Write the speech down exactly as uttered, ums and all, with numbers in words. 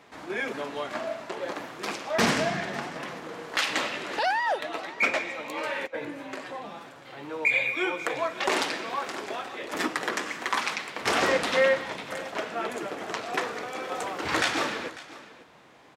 Lou. No more. I know. Hey, Lou, come on. Watch it. Hey, kid.